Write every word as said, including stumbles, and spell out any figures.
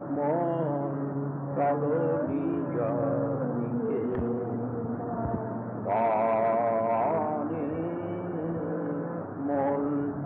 মন কালনি জানিকে গানে মন